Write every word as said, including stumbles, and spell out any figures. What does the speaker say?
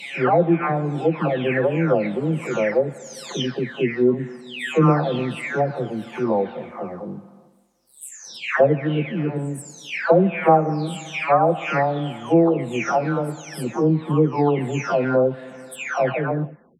Ja, die kleinen Rückmeldungen links oder rechts, politisch gesehen, immer einen stärkeren Zulauf erfahren. Weil sie mit ihren ganz klaren Ratschlägen so und nicht anders, mit uns nur so und nicht anders, auf ein